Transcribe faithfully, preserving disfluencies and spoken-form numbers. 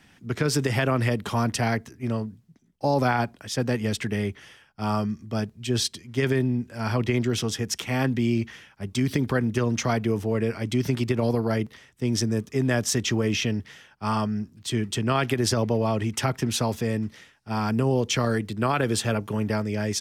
because of the head-on-head contact, you know, all that. I said that yesterday. Um, but just given uh, how dangerous those hits can be, I do think Brendan Dillon tried to avoid it. I do think he did all the right things in that in that situation um, to to not get his elbow out. He tucked himself in. Uh, Noel Acciari did not have his head up going down the ice.